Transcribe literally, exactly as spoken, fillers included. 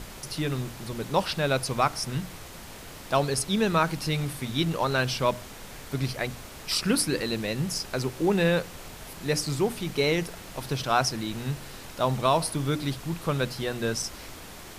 investieren, um somit noch schneller zu wachsen. Darum ist E-Mail-Marketing für jeden Online-Shop wirklich ein Schlüsselelement. Also ohne lässt du so viel Geld auf der Straße liegen. Darum brauchst du wirklich gut konvertierendes